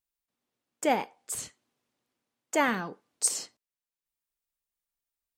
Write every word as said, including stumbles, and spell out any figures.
debt, doubt.